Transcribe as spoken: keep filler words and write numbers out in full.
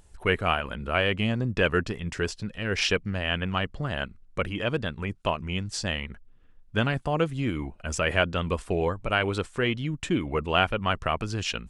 Quake Island, I again endeavored to interest an airship man in my plan, but he evidently thought me insane. Then I thought of you, as I had done before, but I was afraid you too would laugh at my proposition.